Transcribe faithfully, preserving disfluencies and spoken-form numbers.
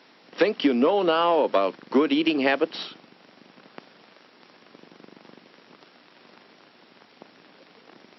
Think you know now about good eating habits?